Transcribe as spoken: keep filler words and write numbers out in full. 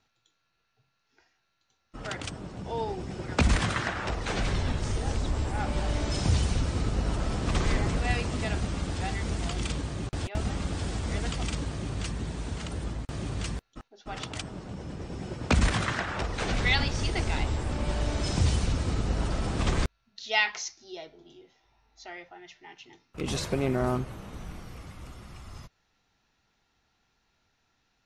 Right. Oh, my God. Wow. Is there any way we can get a better video of it? Here, let's watch it. Let's watch it. I barely see the guy. Jackski, I believe. Sorry if I mispronounced your name. He's just spinning around.